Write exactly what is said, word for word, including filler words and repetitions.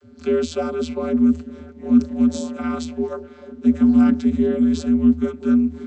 they're satisfied with what, what's asked for, they come back to here and they say we're good, then